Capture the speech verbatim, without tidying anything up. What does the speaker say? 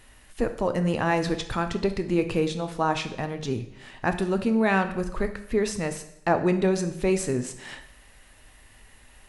fitful in the eyes which contradicted the occasional flash of energy. After looking round with quick fierceness at windows and faces,